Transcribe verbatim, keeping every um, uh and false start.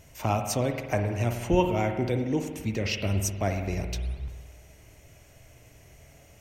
Fahrzeug einen hervorragenden Luftwiderstandsbeiwert.